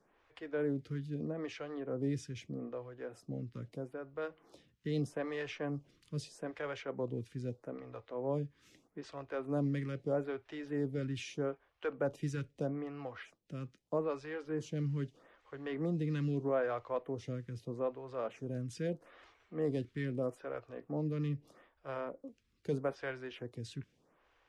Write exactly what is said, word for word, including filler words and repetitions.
Kiderült, hogy nem is annyira vészes, mint ahogy ezt mondták kezdetben. Én személyesen azt hiszem kevesebb adót fizettem, mint a tavaly, viszont ez nem meglepő, ezelőtt tíz évvel is többet fizettem, mint most. Tehát az az érzésem, hogy, hogy még mindig nem uralják a hatóság ezt az adózási rendszert. Még egy példát szeretnék mondani. Közbeszerzésekhez szükség